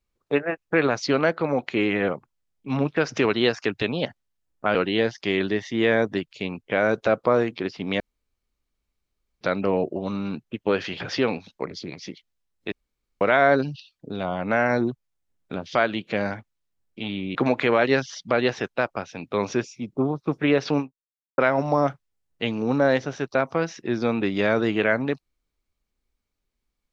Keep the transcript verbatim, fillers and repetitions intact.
Él relaciona como que muchas teorías que él tenía, teorías que él decía de que en cada etapa de crecimiento dando un tipo de fijación, por decirlo así. Es oral, la anal, la fálica y como que varias, varias etapas. Entonces, si tú sufrías un trauma en una de esas etapas, es donde ya de grande